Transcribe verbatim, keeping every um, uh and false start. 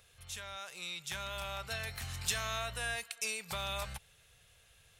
Babcia i dziadek, dziadek i bab.